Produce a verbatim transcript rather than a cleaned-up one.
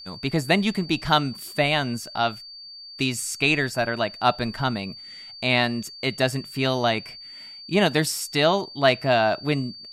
because then you can become fans of these skaters that are like up and coming, and it doesn't feel like, you know, there's still like uh when